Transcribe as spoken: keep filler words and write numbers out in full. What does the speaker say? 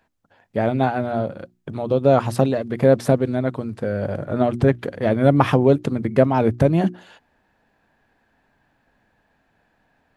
يعني انا انا الموضوع ده حصل لي قبل كده بسبب ان انا كنت آه، انا قلت لك يعني لما حولت من الجامعه للتانية.